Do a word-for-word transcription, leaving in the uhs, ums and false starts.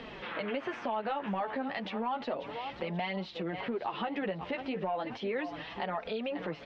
In Mississauga, Markham, and Toronto, they managed to recruit one hundred fifty volunteers and are aiming for